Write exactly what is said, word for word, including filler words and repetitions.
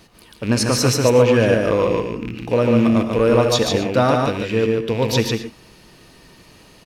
Dneska se stalo, že kolem projela tři auta, takže toho třetí